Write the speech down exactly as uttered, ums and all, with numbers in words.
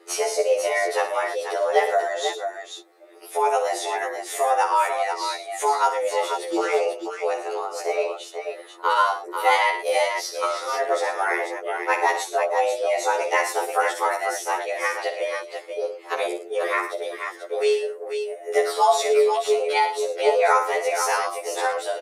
Authenticity terms of what he delivers for the listener, for the audience, for other musicians playing with him on stage. Um, that is one hundred percent right. Like, that's the way he is. So I think that's the first part of this. Like, you have to be, I mean, you have to be. We, we, the closer you can get to being your authentic self in terms of